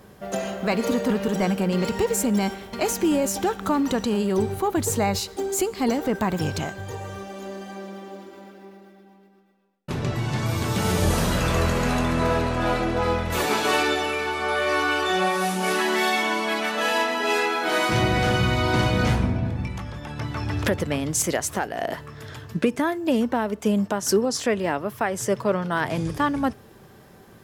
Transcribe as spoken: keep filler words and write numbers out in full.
වැඩිදුර තොරතුරු දැන ගැනීමට පිවිසන්න s b s dot com dot a u forward slash Sinhala web අඩවියට. ප්‍රථමයෙන් සිරස්තල. බ්‍රිතාන්‍යයේ භාවිතයෙන් පසු ඔස්ට්‍රේලියාව ෆයිසර් කොරෝනා එන්නත අනුමත